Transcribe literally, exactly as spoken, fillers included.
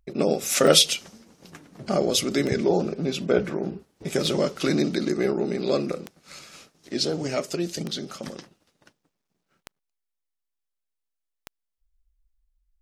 No, first, I was with him alone in his bedroom because they were cleaning the living room in London. He said, we have three things in common.